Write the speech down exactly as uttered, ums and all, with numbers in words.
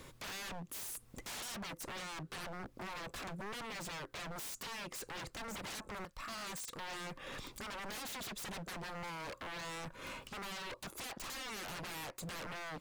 bad habits or bad, you know, kind of memories or, or mistakes or things that happened in the past or, you know, relationships that have bothered me or, you know, a flat tire I got that will